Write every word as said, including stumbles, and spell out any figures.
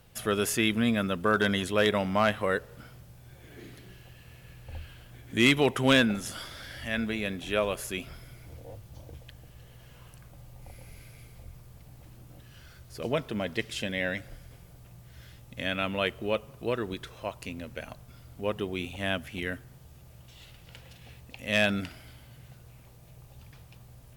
for this evening and the burden he's laid on my heart. The evil twins, envy and jealousy. So I went to my dictionary and I'm like, what what are we talking about? What do we have here? And